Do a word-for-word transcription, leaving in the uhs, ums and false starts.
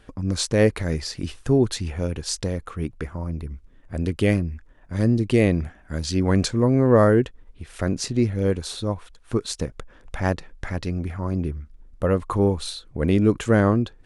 On the staircase he thought he heard a stair creak behind him, and again and again as he went along the road he fancied he heard a soft footstep pad padding behind him. But of course when he looked round